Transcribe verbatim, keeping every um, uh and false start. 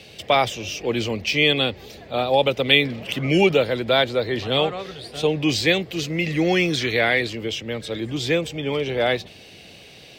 Passos, Horizontina, a obra também que muda a realidade da região. São duzentos milhões de reais de investimentos ali, duzentos milhões de reais.